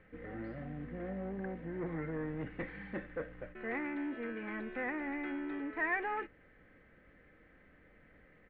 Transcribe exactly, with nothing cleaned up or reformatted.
Turn, Julian, turn, turn on.